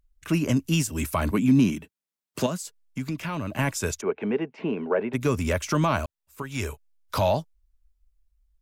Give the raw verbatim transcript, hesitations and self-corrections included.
quickly and easily find what you need. Plus, you can count on access to a committed team ready to go the extra mile for you. Call,